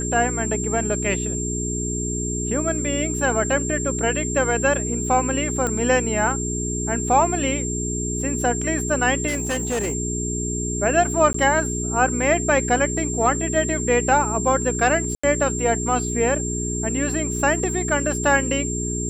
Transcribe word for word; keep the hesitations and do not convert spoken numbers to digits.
time and a given location. Human beings have attempted to predict the weather informally for millennia and formally since at least the nineteenth century. Weather forecasts are made by collecting quantitative data about the current state of the atmosphere and using scientific understanding